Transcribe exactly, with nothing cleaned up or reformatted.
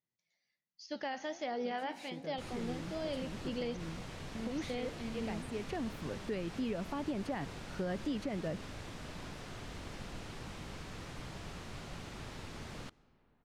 Su casa se hallaba frente al convento de iglesia. 同时，也感谢政府对地热发电站和地震的。